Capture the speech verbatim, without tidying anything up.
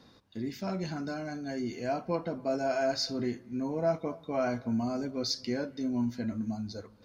ރިފާގެ ހަނދާނަށް އައީ އެއަރޕޯޓަށް ބަލާ އައިސް ހުރި ނޫރާ ކޮއްކޮއާއެކު މާލެ ގޮސް ގެއަށް ދިމުން ފެނުނު މަންޒަރު